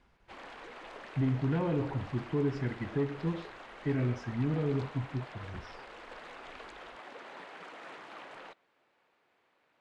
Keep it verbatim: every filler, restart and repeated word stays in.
Vinculada a los constructores y arquitectos, era la señora de los constructores.